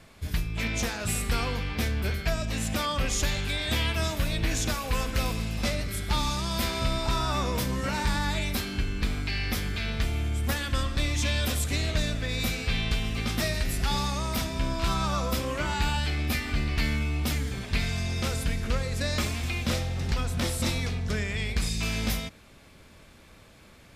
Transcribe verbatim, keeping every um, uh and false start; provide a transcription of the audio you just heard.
You just know the earth is gonna shake it and the wind is gonna blow. It's alright. This premonition is killing me. It's alright. Must be crazy. Must be seeing things.